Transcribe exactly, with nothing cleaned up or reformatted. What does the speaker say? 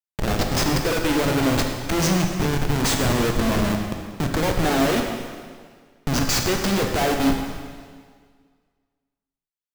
He's got to be one of the most busy people in Australia at the moment. He got married, he's expecting a baby